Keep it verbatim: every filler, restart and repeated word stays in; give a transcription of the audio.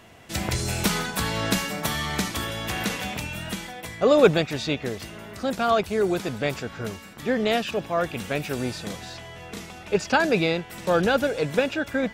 Hello adventure seekers, Clint Pollock here with Adventure Crew, your National Park adventure resource. It's time again for another Adventure Crew